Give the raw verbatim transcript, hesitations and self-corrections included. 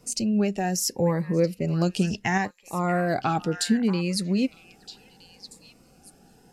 investing with us or who have been looking at our opportunities, we've